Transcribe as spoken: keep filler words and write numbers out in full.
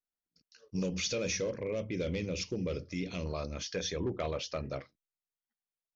No obstant això, ràpidament es convertí en l'anestèsia local estàndard.